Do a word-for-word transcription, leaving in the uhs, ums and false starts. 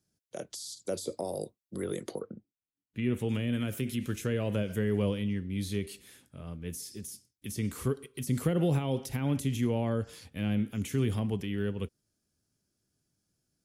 that's, that's all really important. Beautiful, man. And I think you portray all that very well in your music. Um, it's, it's, it's, inc- it's incredible how talented you are. And I'm, I'm truly humbled that you're able to